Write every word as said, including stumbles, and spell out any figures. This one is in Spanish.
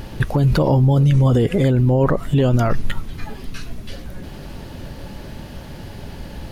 El cuento homónimo de Elmore Leonard.